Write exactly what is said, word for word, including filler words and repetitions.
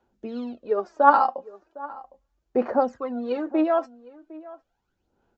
be yourself. Because when you be yourself,